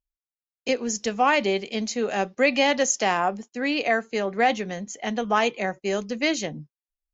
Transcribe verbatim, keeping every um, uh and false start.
It was divided into a Brigadestab, three airfield regiments and a light airfield division.